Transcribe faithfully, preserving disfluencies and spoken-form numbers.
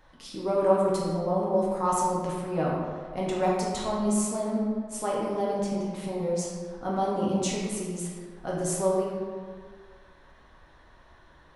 He rode over to the Lone Wolf crossing of the Frio and directed Tanya's slim, slightly lemon-tinted fingers among the intricacies of the slowly